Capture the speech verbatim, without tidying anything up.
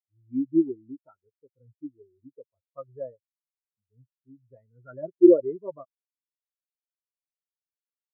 ही जीं व्हडलीं कागदपत्रांची वळेरी तपासपाक जाय. कितेंय चूक जायना जाल्यार पुरो रे बाबा.